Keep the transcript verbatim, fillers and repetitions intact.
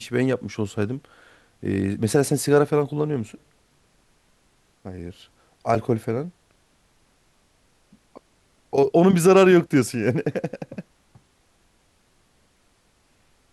işi ben yapmış olsaydım. Ee, mesela sen sigara falan kullanıyor musun? Hayır. Alkol falan. O- onun bir zararı yok diyorsun yani.